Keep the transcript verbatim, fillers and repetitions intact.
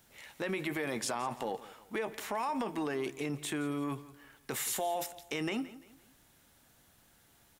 Let me give you an example. We are probably into the fourth inning